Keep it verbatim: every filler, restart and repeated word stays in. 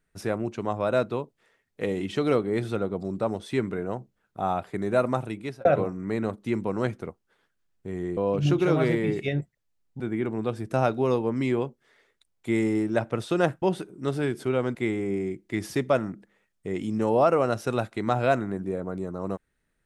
sea mucho más barato. Eh, y yo creo que eso es a lo que apuntamos siempre, ¿no? A generar más riqueza Claro, con menos tiempo nuestro. Eh, o y yo mucho creo más que, eficiente. te quiero preguntar si estás de acuerdo conmigo, que las personas, vos, no sé, seguramente que, que sepan eh, innovar van a ser las que más ganen el día de mañana, ¿o no?